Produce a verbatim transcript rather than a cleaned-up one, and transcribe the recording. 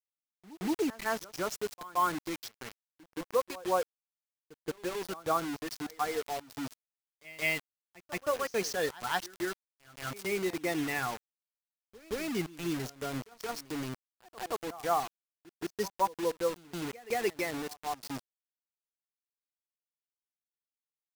Really has just this fine dictionary. You look at what the Bills have done this entire offseason, and I felt like I said it last year, and I'm saying it again now. Brandon Beane has done just an incredible job with this Buffalo Bills team yet again this offseason.